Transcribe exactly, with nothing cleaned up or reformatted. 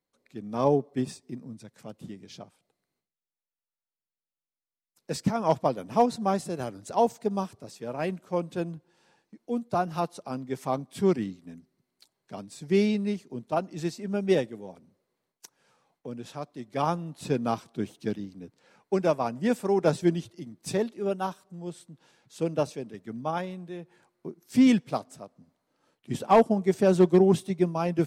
genau bis in unser Quartier geschafft. Es kam auch bald ein Hausmeister, der hat uns aufgemacht, dass wir rein konnten. Und dann hat es angefangen zu regnen. Ganz wenig und dann ist es immer mehr geworden. Und es hat die ganze Nacht durchgeregnet. Und da waren wir froh, dass wir nicht im Zelt übernachten mussten, sondern dass wir in der Gemeinde viel Platz hatten. Die ist auch ungefähr so groß, die Gemeinde,